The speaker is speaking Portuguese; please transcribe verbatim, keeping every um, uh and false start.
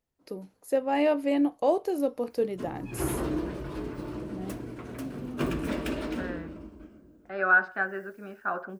Você vai havendo outras oportunidades, né? É, eu acho que às vezes o que me falta um